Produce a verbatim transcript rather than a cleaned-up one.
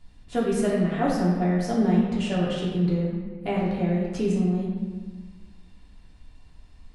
She'll be setting the house on fire some night to show what she can do, added Harry teasingly.